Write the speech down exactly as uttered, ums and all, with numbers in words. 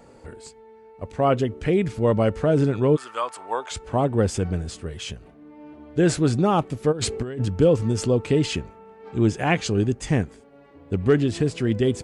a project paid for by President Roosevelt's Works Progress Administration. This was not the first bridge built in this location. It was actually the tenth. The bridge's history dates